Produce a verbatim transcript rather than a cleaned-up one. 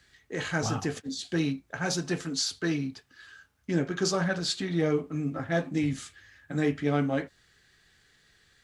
it has wow. a different speed, has a different speed, you know, because I had a studio and I had Neve, an A P I mic.